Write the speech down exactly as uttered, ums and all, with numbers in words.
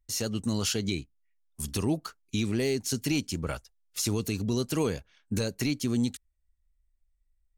сядут на лошадей. Вдруг является третий брат. Всего-то их было трое, да третьего никто